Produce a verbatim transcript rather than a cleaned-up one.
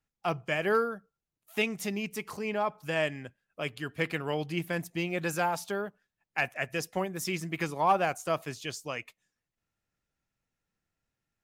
a better thing to need to clean up than like your pick and roll defense being a disaster at, at this point in the season? Because a lot of that stuff is just like